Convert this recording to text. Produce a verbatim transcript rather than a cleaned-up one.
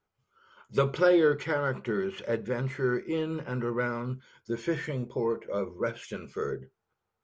The player characters adventure in and around the fishing port of Restinford.